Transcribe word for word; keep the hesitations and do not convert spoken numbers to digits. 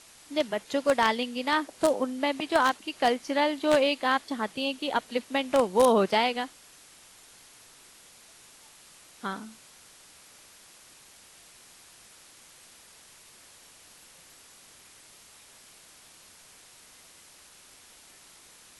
अपने बच्चों को डालेंगी ना तो उनमें भी जो आपकी कल्चरल जो एक आप चाहती हैं कि अपलिफ्टमेंट हो वो हो जाएगा। हाँ